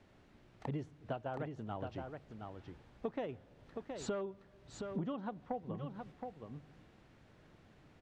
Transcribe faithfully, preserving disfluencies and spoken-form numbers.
It is that direct, it is analogy. That direct analogy. Okay. Okay. So, so we don't have a problem. We don't have a problem.